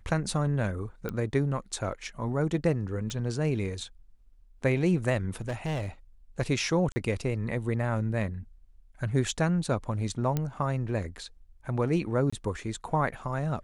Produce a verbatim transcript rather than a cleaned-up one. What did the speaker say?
plants I know that they do not touch are rhododendrons and azaleas. They leave them for the hare, that is sure to get in every now and then, and who stands up on his long hind legs and will eat rose bushes quite high up.